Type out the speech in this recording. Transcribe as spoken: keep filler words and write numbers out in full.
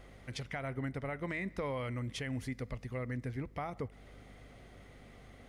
cercare argomento per argomento, non c'è un sito particolarmente sviluppato.